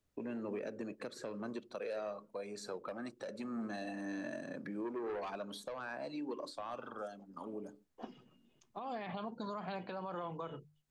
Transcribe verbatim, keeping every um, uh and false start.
بيقول انه بيقدم الكبسة والمندي بطريقة كويسة، وكمان التقديم آه، بيقولوا على مستوى عالي، والاسعار معقولة. اه يعني احنا ممكن نروح هناك كده مرة ونجرب.